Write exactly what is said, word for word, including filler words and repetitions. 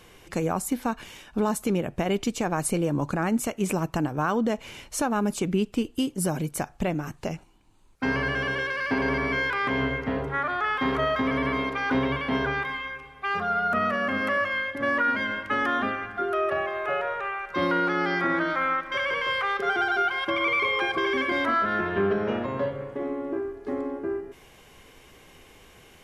Josifa, Vlastimira Perečića, Vasilija Mokranjca i Zlatana Vaude. Sa vama će biti i Zorica Premate.